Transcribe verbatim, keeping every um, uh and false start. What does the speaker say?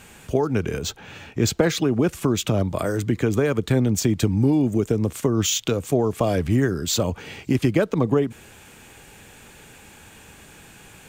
important it is, especially with first-time buyers, because they have a tendency to move within the first uh, four or five years. So if you get them a great